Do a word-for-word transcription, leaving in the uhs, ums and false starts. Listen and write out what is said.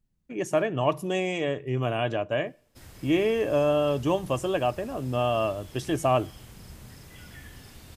ये सारे नॉर्थ में ये मनाया जाता है। ये अ, जो हम फसल लगाते हैं ना अ, पिछले साल